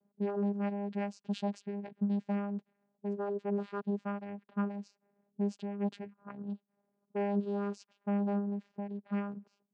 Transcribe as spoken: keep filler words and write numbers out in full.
The only modern address to Shakespeare that can be found is one from the Happy Father, Thomas, Mister Richard Hartley, wherein he asked for a loan of thirty pounds.